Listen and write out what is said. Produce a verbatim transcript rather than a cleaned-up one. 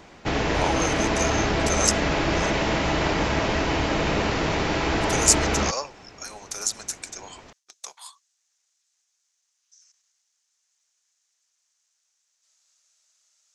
اه يعني انت متلازمة. متلازمة اه ايوه متلازمة الكتابة خطوة الطبخ.